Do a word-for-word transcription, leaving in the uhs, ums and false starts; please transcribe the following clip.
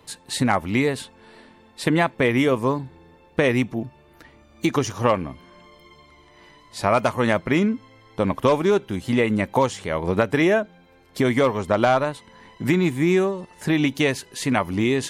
συναυλίες σε μια περίοδο περίπου είκοσι χρόνων. σαράντα χρόνια πριν, τον Οκτώβριο του χίλια εννιακόσια ογδόντα τρία, και ο Γιώργος Νταλάρας δίνει δύο θρυλικές συναυλίες